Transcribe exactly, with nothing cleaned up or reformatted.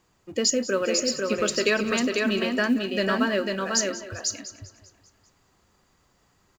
Entesa i Progrés, i posteriorment militant de Nova Democràcia.